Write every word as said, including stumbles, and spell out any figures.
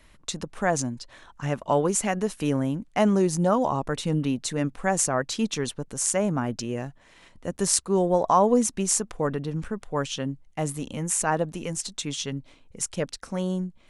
to the present, I have always had the feeling, and lose no opportunity to impress our teachers with the same idea, that the school will always be supported in proportion as the inside of the institution is kept clean,